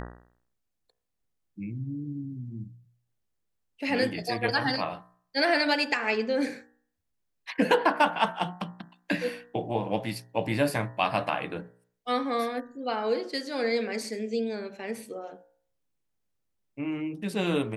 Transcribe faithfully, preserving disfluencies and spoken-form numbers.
嗯，就还能怎样？可以这个难道还能方法。难道还能把你打一顿？我我我比我比较想把他打一顿。嗯哼，是吧？我就觉得这种人也蛮神经的，烦死了。嗯，就是